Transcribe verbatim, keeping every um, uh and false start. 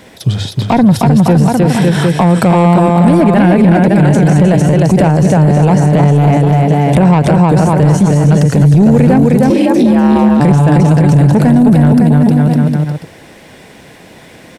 armastusest, aga meiegi täna räägime natukene sellest, kuidas lastele raha tarkuste sisse natukene juurida ja Krista on natukene kogenud, mina, mina, mina, mina.